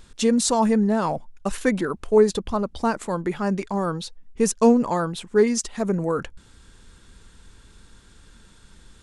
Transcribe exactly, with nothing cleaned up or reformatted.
Jim saw him now, a figure poised upon a platform behind the arms, his own arms raised heavenward.